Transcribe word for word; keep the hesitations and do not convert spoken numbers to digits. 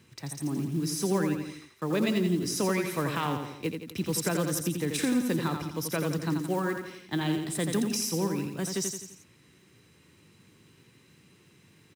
testimony. He was sorry for women, and he was sorry for how it, people struggle to speak their truth and how people struggle to come forward. And I said, don't be sorry. Let's just